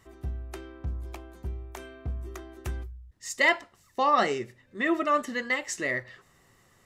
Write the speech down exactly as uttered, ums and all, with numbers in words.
Step five. Moving on to the next layer.